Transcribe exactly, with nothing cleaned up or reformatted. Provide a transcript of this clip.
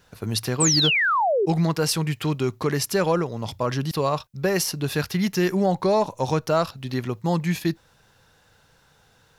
la fameuse stéroïde, augmentation du taux de cholestérol, on en reparle jeudi soir, baisse de fertilité ou encore retard du développement du fœtus.